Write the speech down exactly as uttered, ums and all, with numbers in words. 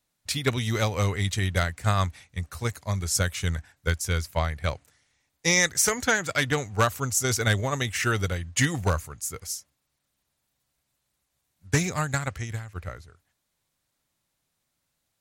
T W L O H A dot com, and click on the section that says Find Help. And sometimes I don't reference this, and I want to make sure that I do reference this. They are not a paid advertiser.